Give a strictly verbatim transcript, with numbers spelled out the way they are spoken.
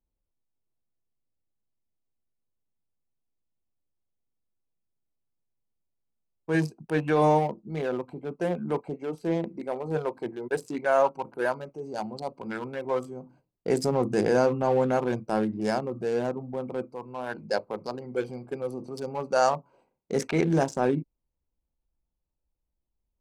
Pues, pues yo, mira, lo que yo te, lo que yo sé, digamos, en lo que yo he investigado, porque obviamente si vamos a poner un negocio, esto nos debe dar una buena rentabilidad, nos debe dar un buen retorno de, de acuerdo a la inversión que nosotros hemos dado, es que las hábitats